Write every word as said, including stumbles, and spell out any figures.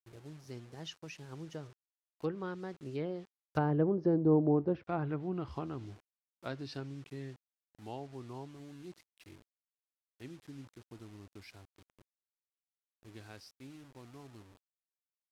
پهلوون زندهش باشه همونجا. گل محمد میگه پهلوون زنده و مردش پهلوون خانمو. بعدش هم این که ما و ناممون یه تیکه نمیتونیم که خودمون رو دو شب بکنیم. اگه هستیم با ناممون